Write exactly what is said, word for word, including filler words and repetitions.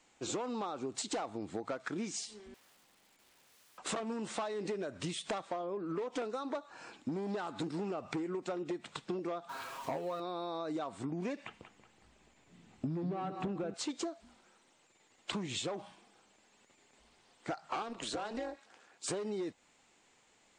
zao ny mahazo antsika avy mivoaka Krisy fa noho ny fahendrena diso tafa loatra ngamba noho ny adindrona be loatra ny reto mpitondra ao iavoloha reto no mahatonga antsika toy izao ka amiko zany a zay ny